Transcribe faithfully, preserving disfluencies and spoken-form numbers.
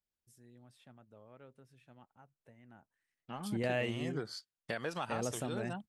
E uma se chama Dora, outra se chama Atena. Ah, Que que aí, lindos. É a mesma raça, elas os dois, também. né?